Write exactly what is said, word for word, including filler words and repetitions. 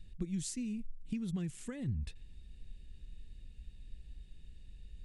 But you see, he was my friend.